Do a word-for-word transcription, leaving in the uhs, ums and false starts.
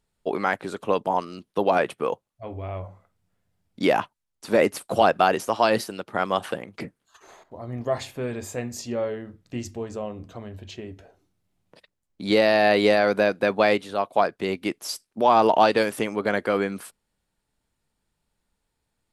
what we make as a club on the wage bill. Oh wow. Yeah, it's very, it's quite bad. It's the highest in the Prem, I think. Well, I mean, Rashford, Asensio, these boys aren't coming for cheap. Yeah, yeah, their their wages are quite big. It's while I don't think we're going to go in